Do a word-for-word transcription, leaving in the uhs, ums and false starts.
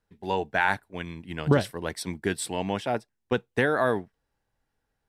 blow back when, you know, just right. for like some good slow-mo shots. But there are